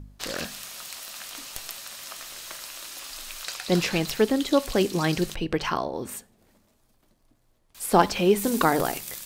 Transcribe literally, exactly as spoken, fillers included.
Then transfer them to a plate lined with paper towels. Sauté some garlic.